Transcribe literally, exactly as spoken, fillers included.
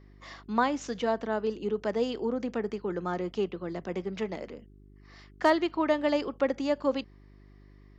My சுஜாத்ராவில் இருப்பதை உறுதிப்படுத்திக் கொள்ளுமாறு கேட்டுக் கொள்ளப்படுகின்றனர். கல்விக்கூடங்களை உட்படுத்திய கோவிட்